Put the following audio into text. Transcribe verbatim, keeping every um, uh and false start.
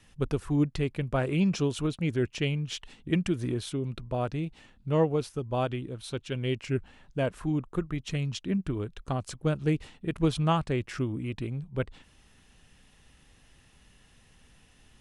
But the food taken by angels was neither changed into the assumed body, nor was the body of such a nature that food could be changed into it. Consequently, it was not a true eating, but